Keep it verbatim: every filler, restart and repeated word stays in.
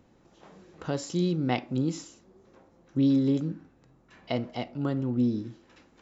Percy Mcneice Wee Lin and Edmund Wee